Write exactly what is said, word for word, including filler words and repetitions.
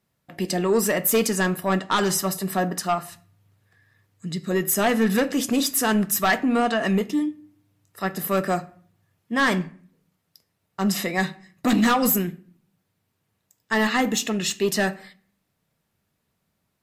Peter Lohse erzählte seinem Freund alles, was den Fall betraf. »Und die Polizei will wirklich nicht zu einem zweiten Mörder ermitteln?« fragte Volker. »Nein.« »Anfänger, Banausen!« Eine halbe Stunde später